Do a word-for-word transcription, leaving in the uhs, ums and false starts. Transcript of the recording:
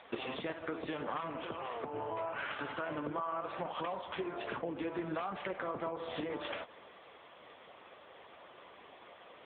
Es ist jetzt plötzlich Angst, dass deine Mann es noch rauskriegt und dir den Landstecker rauszieht.